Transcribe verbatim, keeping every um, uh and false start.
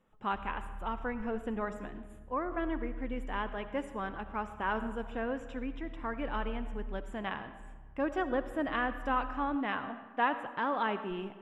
podcasts offering host endorsements, or run a reproduced ad like this one across thousands of shows to reach your target audience with Libsyn Ads. Go to libsyn ads dot com now. That's L I B